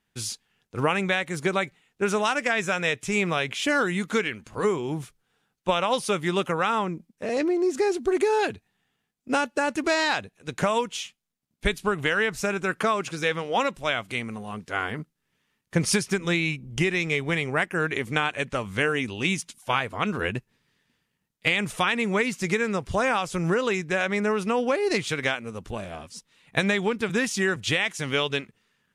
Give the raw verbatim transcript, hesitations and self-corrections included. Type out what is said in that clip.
The running back is good. Like, there's a lot of guys on that team, like, sure, you could improve. But also, if you look around, I mean, these guys are pretty good. Not, not too bad. The coach, Pittsburgh, very upset at their coach because they haven't won a playoff game in a long time. Consistently getting a winning record, if not at the very least five hundred. And finding ways to get in the playoffs when really, I mean, there was no way they should have gotten to the playoffs. And they wouldn't have this year if Jacksonville didn't